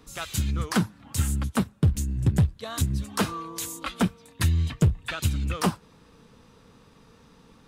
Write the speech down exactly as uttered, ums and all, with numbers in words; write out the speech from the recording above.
Got to know. Got to know. Got to know.